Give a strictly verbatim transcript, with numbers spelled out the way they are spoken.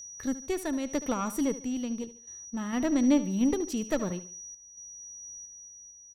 കൃത്യസമയത്ത് ക്ലാസ്സിലെത്തിയില്ലെങ്കിൽ മാഡം എന്നെ വീണ്ടും ചീത്ത പറയും.